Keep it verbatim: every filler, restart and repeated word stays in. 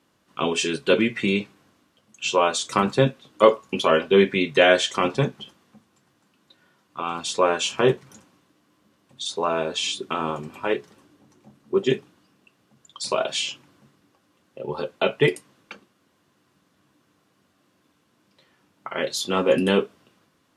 uh, which is W P slash content. Oh, I'm sorry, W P dash content uh, slash hype slash um, hype widget slash. And we'll hit update. Alright, so now that note